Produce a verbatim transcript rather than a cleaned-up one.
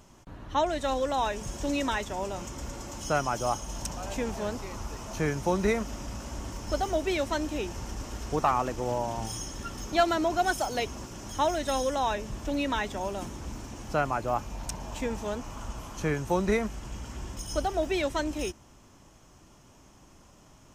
考慮咗好耐，終於買咗啦。真係買咗啊？全款。全款添？覺得冇必要分期。好大壓力嘅喎。又咪冇咁嘅實力，考慮咗好耐，終於買咗啦。真係買咗啊？全款。全款添？覺得冇必要分期。